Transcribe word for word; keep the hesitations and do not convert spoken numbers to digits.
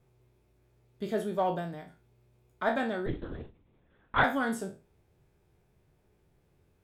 Because we've all been there. I've been there recently. I've learned some